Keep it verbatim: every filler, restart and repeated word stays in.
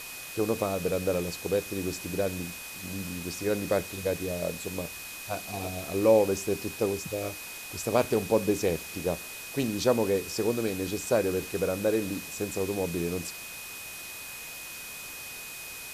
che uno fa per andare alla scoperta di questi grandi, di questi grandi parchi legati a, insomma, a- a- all'ovest e tutta questa, questa parte un po' desertica. Quindi diciamo che secondo me è necessario perché per andare lì senza automobile non si